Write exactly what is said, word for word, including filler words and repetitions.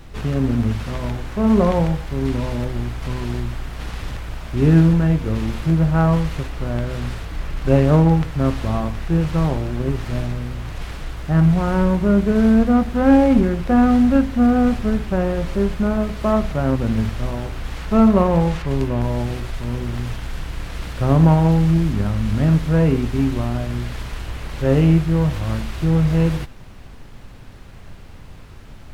Him and me call, follow, follow, follow. You may go to the house of prayer. The old snuff box is always there. And while the good are prayers down, the snuffers pass their snuff box round and it's all follow, follow, follow. Come all you young men, pray be wise. Save your hearts, your heads,